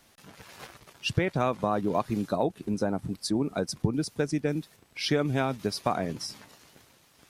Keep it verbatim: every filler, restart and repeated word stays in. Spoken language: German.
Später war Joachim Gauck in seiner Funktion als Bundespräsident Schirmherr des Vereins.